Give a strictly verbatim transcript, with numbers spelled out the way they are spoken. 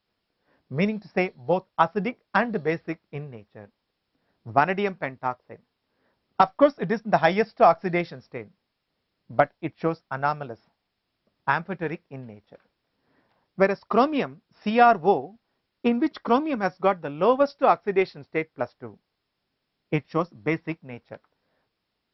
meaning to say both acidic and basic in nature. Vanadium pentoxide. Of course, it is the highest oxidation state, but it shows anomalous, amphoteric in nature. Whereas chromium, C R O, in which chromium has got the lowest oxidation state plus two, it shows basic nature.